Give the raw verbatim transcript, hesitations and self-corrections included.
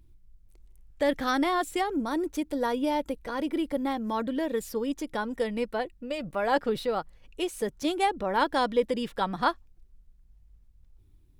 तरखानै आसेआ मन चित लाइयै ते कारीगरी कन्नै माड्यूलर रसोई च कम्म करने पर में बड़ा खुश होआ। एह् सच्चें गै बड़ा काबले तरीफ कम्म हा।